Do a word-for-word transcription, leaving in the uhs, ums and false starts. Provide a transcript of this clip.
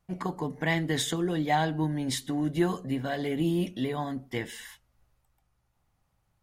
L'elenco comprende solo gli album in studio di Valérie Leontiev.